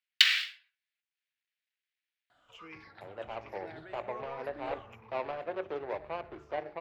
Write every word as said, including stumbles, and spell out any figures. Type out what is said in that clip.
นะครับผมกลับออกมานะครับต่อมาก็จะเป็นหัวข้อปิดกั้นข้อ